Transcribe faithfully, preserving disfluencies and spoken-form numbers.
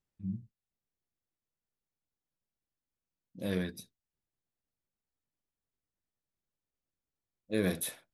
Hı. Evet. Evet.